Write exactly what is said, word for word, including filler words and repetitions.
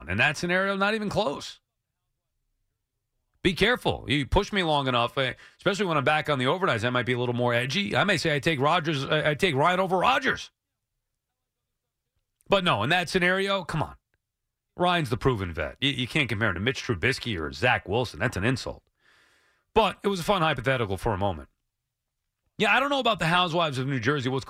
In that scenario, not even close. Be careful. You push me long enough, especially when I'm back on the overnights, I might be a little more edgy. I may say I take Rodgers, I take Ryan over Rodgers. But no, in that scenario, come on. Ryan's the proven vet. You, you can't compare him to Mitch Trubisky or Zach Wilson. That's an insult. But it was a fun hypothetical for a moment. Yeah, I don't know about the Housewives of New Jersey, what's